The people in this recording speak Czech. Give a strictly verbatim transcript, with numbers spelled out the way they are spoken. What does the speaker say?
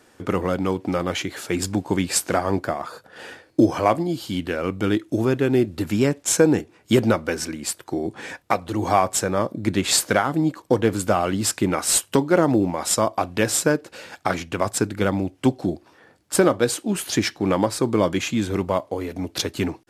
prohlédnout na našich facebookových stránkách. U hlavních jídel byly uvedeny dvě ceny. Jedna bez lístku a druhá cena, když strávník odevzdá lístky na sto gramů masa a deset až dvacet gramů tuku. Cena bez ústřižku na maso byla vyšší zhruba o jednu třetinu.